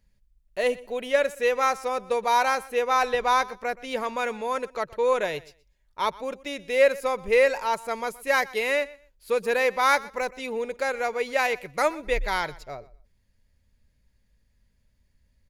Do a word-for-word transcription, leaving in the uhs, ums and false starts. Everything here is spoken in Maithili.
एहि कूरियर सेवासँ दोबारा सेवा लेबाक प्रति हमर मन कठोर अछि। आपूर्ति देरसँ भेल आ समस्याकेँ सोझरयबाक प्रति हुनकर रवैया एकदम बेकार छल।